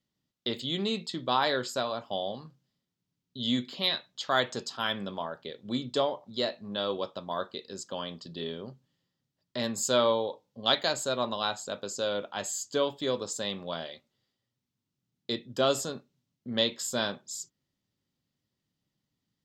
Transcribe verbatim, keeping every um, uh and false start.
if you need to buy or sell a home, you can't try to time the market. We don't yet know what the market is going to do. And so, like I said on the last episode, I still feel the same way. It doesn't make sense